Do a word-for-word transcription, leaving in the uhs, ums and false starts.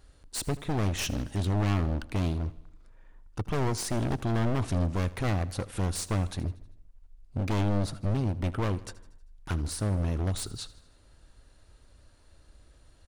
Speculation is a round game. The players see little or nothing of their cards at first starting. Gains may be great, and so may losses.